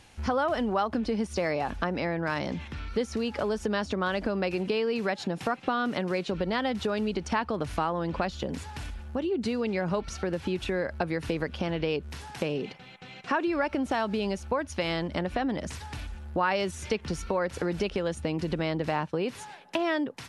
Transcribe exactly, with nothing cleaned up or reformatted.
Hello and welcome to Hysteria. I'm Erin Ryan. This week, Alyssa Mastromonaco, Megan Gailey, Rechna Fruchtbaum, and Rachel Bonnetta join me to tackle the following questions. What do you do when your hopes for the future of your favorite candidate fade? How do you reconcile being a sports fan and a feminist? Why is stick to sports a ridiculous thing to demand of athletes? And